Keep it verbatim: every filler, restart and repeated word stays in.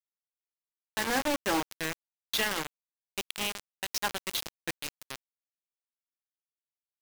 Another daughter, Joan, became a television producer.